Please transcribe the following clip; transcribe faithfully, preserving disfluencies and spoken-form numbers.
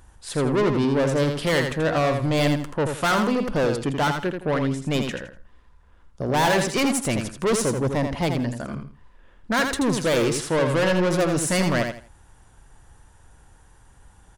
Sir Willoughby was a character of man profoundly opposed to Doctor Corney's nature. The latter's instincts bristled with antagonism, not to his race, for Vernon was of the same race,